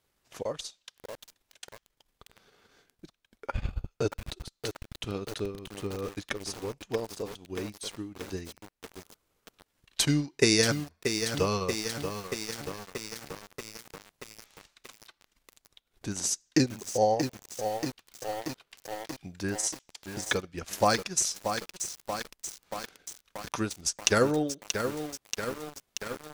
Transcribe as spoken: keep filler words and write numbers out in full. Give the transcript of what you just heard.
Farce. It, it, it, it, it comes one twelfth of the way through the day. two A M This is in all. This is gonna be a ficus, ficus, ficus, ficus, Christmas Carol, Carol, Carol, Carol.